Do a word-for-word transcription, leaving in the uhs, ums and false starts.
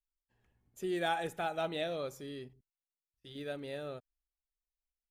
Sí, da, está, da miedo, sí. Sí, da miedo.